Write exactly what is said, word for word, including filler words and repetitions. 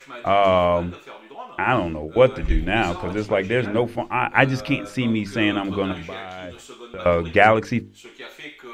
Um, I don't know what to do now because it's like there's no fun. I, I just can't see me saying I'm going to buy a Galaxy